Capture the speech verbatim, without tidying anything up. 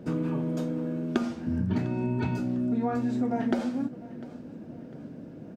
You want to just go back and do that?